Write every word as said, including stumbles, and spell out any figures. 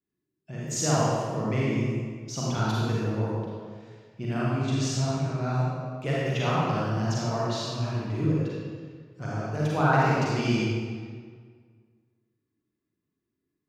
itself, or maybe sometimes within the world. You know, he's just talking about getting the job done, and that's how artists know how to do it. Uh, that's why I think to me